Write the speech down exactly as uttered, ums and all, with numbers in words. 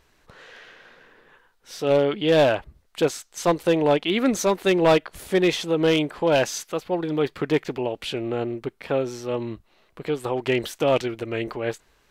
So yeah, just something like, even something like finish the main quest, that's probably the most predictable option, and because um because the whole game started with the main quest,